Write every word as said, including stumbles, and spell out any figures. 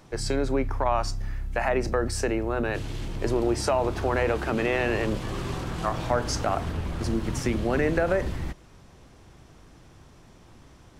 As soon as we crossed the Hattiesburg city limit is when we saw the tornado coming in, and our heart stopped because we could see one end of it